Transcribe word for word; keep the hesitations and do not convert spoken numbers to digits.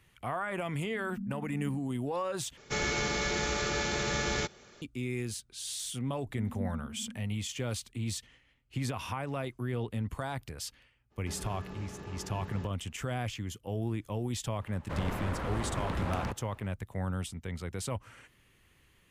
All right, I'm here. Nobody knew who he was. He is smoking corners, and he's just he's he's a highlight reel in practice. But he's talking he's he's talking a bunch of trash. He was always always talking at the defense, always talking about talking at the corners and things like that. So